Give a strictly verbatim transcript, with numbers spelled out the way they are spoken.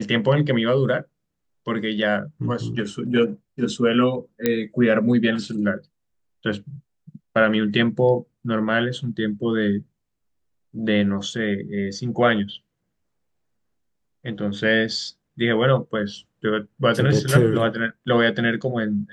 el tiempo en el que me iba a durar, porque ya, pues Ujú. yo, su- yo, yo suelo eh, cuidar muy bien el celular. Entonces, para mí un tiempo normal es un tiempo de, de no sé, eh, cinco años. Entonces dije, bueno, pues yo voy a tener el Sería celular, lo voy a chévere. tener, lo voy a tener como en,